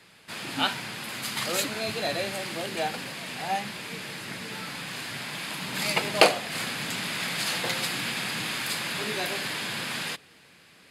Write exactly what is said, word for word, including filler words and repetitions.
Hả? Ừ, nghe cái này đây em với kìa. Đây. Nghe cái đồ. Đi ra thôi.